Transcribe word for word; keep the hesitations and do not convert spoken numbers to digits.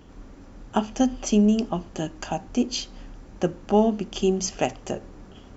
after thinning of the cartilage the ball becomes flattened